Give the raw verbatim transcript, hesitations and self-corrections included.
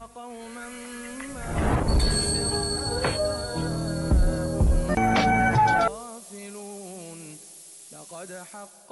قوما غافلون لقد حق